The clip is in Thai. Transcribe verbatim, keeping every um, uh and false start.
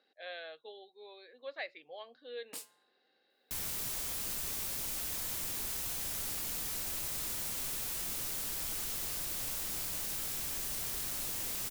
เออกูกูกูใส่สีม่วงขึ้น